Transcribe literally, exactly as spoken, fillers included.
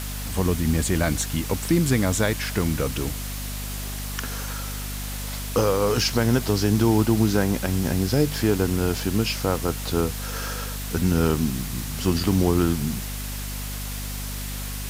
Volodymyr Zelensky. Op wem senger seit stung dat du? Uh, ich meine net dass du du muss eng eng eng seit fehlen uh, für mich war het uh, ein, uh, so schlummel